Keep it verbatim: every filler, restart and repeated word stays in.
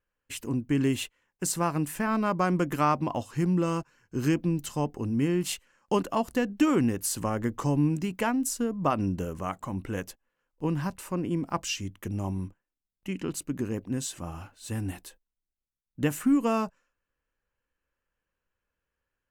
und billig. Es waren ferner beim Begraben auch Himmler, Ribbentrop und Milch, und auch der Dönitz war gekommen, die ganze Bande war komplett und hat von ihm Abschied genommen. Dietls Begräbnis war sehr nett. Der Führer